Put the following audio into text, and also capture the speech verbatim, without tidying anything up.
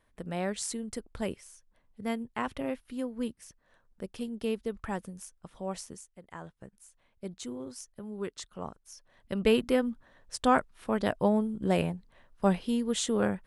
The marriage soon took place, and then after a few weeks, the king gave them presents of horses and elephants, and jewels and rich cloths, and bade them start for their own land, for he was sure